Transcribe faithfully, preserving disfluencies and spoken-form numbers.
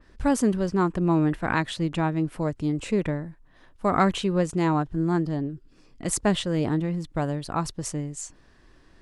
Present was not the moment for actually driving forth the intruder, for Archie was now up in London, especially under his brother's auspices.